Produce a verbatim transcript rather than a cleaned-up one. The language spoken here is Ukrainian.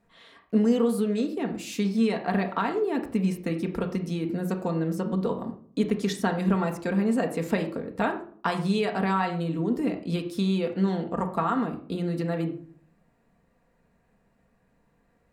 Ми розуміємо, що є реальні активісти, які протидіють незаконним забудовам, і такі ж самі громадські організації, фейкові, так? А є реальні люди, які, ну, роками, іноді навіть